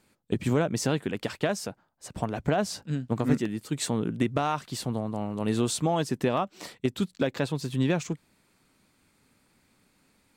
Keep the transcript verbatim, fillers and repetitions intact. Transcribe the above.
Et puis voilà, mais c'est vrai que la carcasse, ça prend de la place. Mmh. Donc en fait, il mmh. y a des trucs qui sont des barres qui sont dans, dans, dans les ossements, et cetera. Et toute la création de cet univers, je trouve